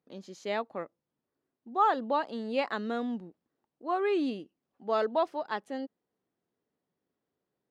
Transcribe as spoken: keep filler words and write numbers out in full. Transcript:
nhyehyɛe kor. Bɔɔlbɔ nyɛ amambu. Wɔreyi bɔɔlbɔfo aten